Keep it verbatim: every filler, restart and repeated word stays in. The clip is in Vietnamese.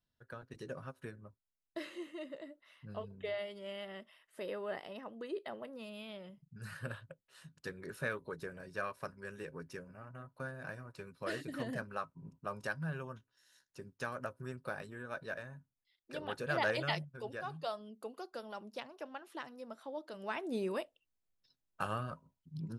có cái chế độ hấp riêng luôn. Ok Ừ. nha, phèo là An không biết đâu đó nha. Trường nghĩ fail của trường là do phần nguyên liệu của trường nó nó quá ấy, mà trường hồi đấy trường không thèm lọc lòng trắng hay luôn, trường cho đập nguyên quả như vậy vậy á. Kiểu Nhưng một mà chỗ ý nào là đấy ý nó là hướng cũng có dẫn. cần cũng có cần lòng trắng trong bánh flan nhưng mà không có cần quá nhiều ấy. Ờ,